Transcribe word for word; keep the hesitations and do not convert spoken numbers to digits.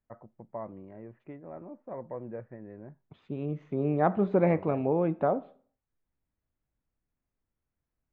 a culpa pra mim. Aí eu fiquei lá na sala pra me defender, né? Sim, sim. A professora reclamou e tal.